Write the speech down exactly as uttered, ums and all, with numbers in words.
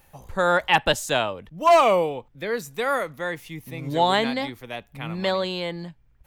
oh. per episode. Whoa! There's there are very few things One that would not do for that kind of million money.